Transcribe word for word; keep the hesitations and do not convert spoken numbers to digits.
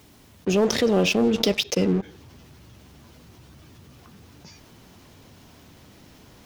J'entrai dans la chambre du capitaine.